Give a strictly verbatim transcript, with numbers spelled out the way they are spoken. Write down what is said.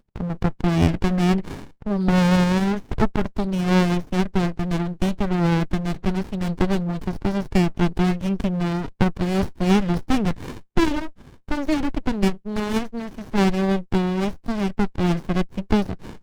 como para poder tener como más oportunidades, ¿cierto? De tener un título, de tener conocimiento de muchas cosas que de pronto alguien que no ha podido estudiar los tenga. Pero considero que también no es necesario del todo estudiar para poder ser exitoso.